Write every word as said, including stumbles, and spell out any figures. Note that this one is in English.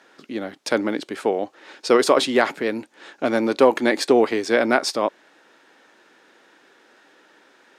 you know, ten minutes before. So it starts yapping, and then the dog next door hears it, and that starts